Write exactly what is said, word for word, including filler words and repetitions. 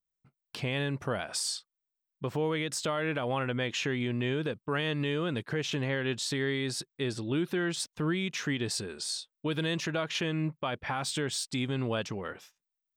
Canon Press. Before we get started, I wanted to make sure you knew that brand new in the Christian Heritage series is Luther's Three Treatises, with an introduction by Pastor Stephen Wedgeworth.